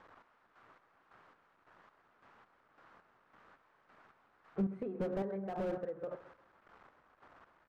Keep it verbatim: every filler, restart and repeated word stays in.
Sí, totalmente estamos entre todos.